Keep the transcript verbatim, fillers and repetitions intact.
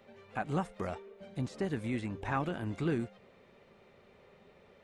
At Loughborough, instead of using powder and glue,